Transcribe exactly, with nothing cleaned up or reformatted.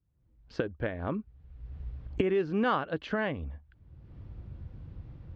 said Pam. "It is not a train."